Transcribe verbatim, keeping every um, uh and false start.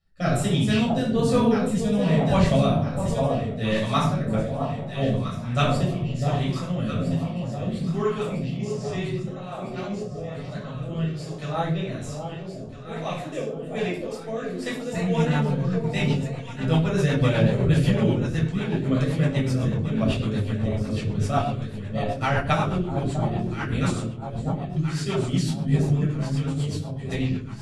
Cara, seguinte. Você não tentou ser o cara que você não é. Pode falar? Pode falar. É, máscara, cara. Bom, dá pra você fingir ser rei que você não é. Dá pra você fingir. Vamos supor que eu fingi você tá muito bom, tá campanha, não sei o que lá, e ganhasse. Ah, fudeu. Foi eleito pelo esporte, não sei fazer essa porra nenhuma. Entende? Então, por exemplo, eu prefiro, por exemplo, eu até comentei com você, eu acho que eu defendo antes de começar, é, arcar pelo seu risco e responder por seu risco. Entende?